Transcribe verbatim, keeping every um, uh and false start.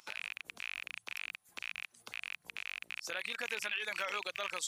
saraakiil ka tirsan ciidanka xoogga dalka